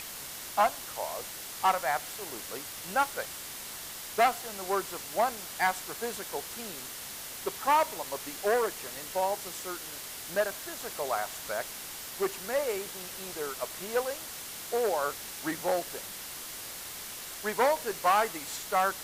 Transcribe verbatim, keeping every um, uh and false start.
uncaused, out of absolutely nothing. Thus, in the words of one astrophysical team, the problem of the origin involves a certain metaphysical aspect which may be either appealing or revolting. Revolted by these stark